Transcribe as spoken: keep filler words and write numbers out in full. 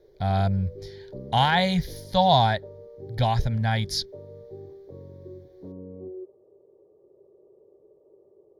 Um, I thought Gotham Knights